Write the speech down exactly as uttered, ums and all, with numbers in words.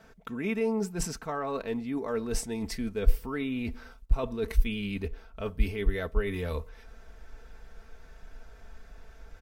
Greetings, this is Carl, and you are listening to the free public feed of Behavior Gap Radio.